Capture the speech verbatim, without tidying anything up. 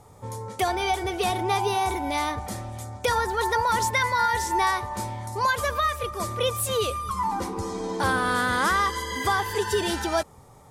То, наверное, верно, верно. То, возможно, можно, можно. Можно в Африку прийти. А, в Африке реки вот